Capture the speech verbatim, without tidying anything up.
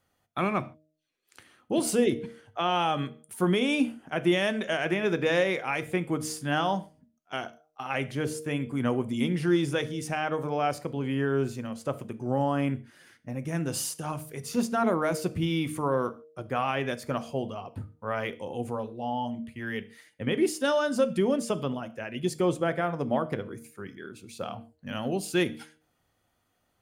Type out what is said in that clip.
I don't know. We'll see. Um, for me, at the end at the end of the day, I think with Snell, uh, I just think, you know, with the injuries that he's had over the last couple of years, you know, stuff with the groin, and again, the stuff, it's just not a recipe for a guy that's going to hold up, right, o- over a long period. And maybe Snell ends up doing something like that. He just goes back out of the market every three years or so. You know, we'll see.